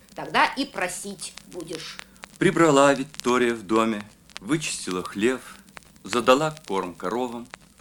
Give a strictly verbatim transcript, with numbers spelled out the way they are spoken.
тогда и просить будешь. Прибрала Виктория в доме, вычистила хлев, задала корм коровам,